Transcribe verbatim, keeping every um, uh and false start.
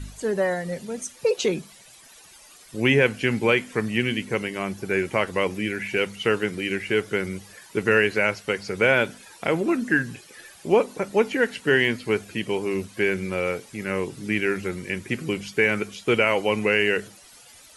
are there, and it was peachy. We have Jim Blake from Unity coming on today to talk about leadership, servant leadership, and the various aspects of that. I wondered, what what's your experience with people who've been, uh, you know, leaders and, and people who've stand stood out one way or